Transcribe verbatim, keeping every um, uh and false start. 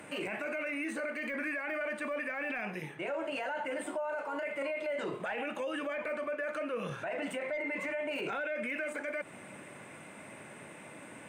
ఎంతలో ఈశ్వరకి కెమిది జాని వారచ్చు బోలి జాని నాంది దేవుని ఎలా తెలుసుకోవాలో కొందరికి తెలియట్లేదు బైబిల్ కౌజు బాటా తో దేకందు బైబిల్ చెప్పేది మీరు చూడండి అరే గీత సంగతి